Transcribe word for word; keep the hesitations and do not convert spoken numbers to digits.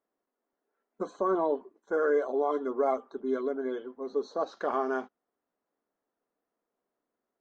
The final ferry along the route to be eliminated was the Susquehanna.